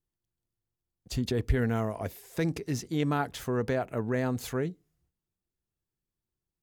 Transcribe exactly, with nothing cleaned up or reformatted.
T J Perenara, I think, is earmarked for about a round three.